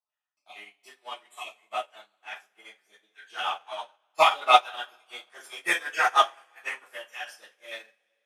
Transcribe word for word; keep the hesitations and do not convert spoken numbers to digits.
I mean, didn't want to be talking about them after the game because they did their job. Well, talking about them after the game because they did their job and they were fantastic. And